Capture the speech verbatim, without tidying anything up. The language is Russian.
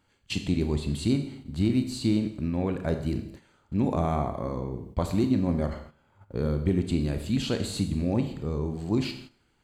четыре восемь семь девять семь ноль один. Ну а последний номер бюллетеня афиша, седьмой, выш